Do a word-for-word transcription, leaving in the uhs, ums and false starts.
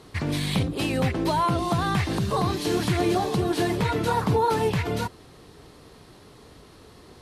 И упала, он чужой, он чужой, он плохой.